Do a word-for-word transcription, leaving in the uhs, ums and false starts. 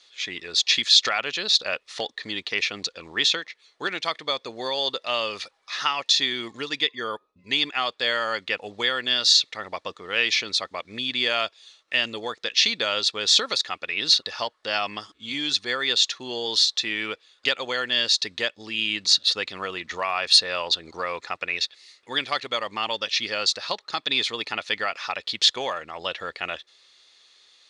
She is Chief Strategist at Folk Communications and Research. We're going to talk about the world of how to really get your name out there, get awareness, talk about public relations, talk about media, and the work that she does with service companies to help them use various tools to get awareness, to get leads, so they can really drive sales and grow companies. We're going to talk about a model that she has to help companies really kind of figure out how to keep score, and I'll let her kind of